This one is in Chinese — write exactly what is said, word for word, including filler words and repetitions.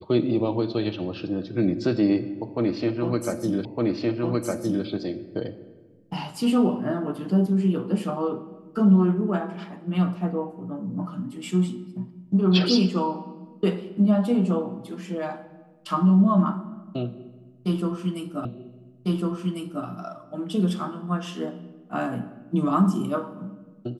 会一般会做一些什么事情呢？就是你自己或或你先生我会感兴趣的，自己，或你先生我会感兴趣的自己。事情。对。哎，其实我们我觉得就是有的时候更多，如果要是孩子没有太多活动，我们可能就休息一下。你比如说这一周，对，你像这一周就是长周末嘛，嗯这周是那个，这周是那个，我们这个长周末是呃女王节，